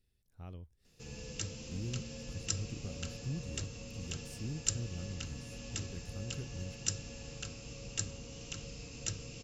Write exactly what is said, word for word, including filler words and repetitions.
Hallo. Wir sprechen heute über eine Studie, die jahrzehntelang lief, wo der kranke Mensch